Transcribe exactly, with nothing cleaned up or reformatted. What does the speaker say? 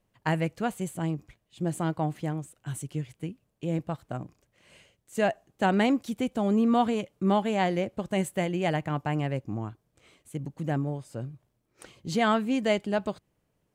Avec toi, c'est simple. Je me sens en confiance, en sécurité et importante. Tu as, tu as même quitté ton nid moré- montréalais pour t'installer à la campagne avec moi. C'est beaucoup d'amour, ça. J'ai envie d'être là pour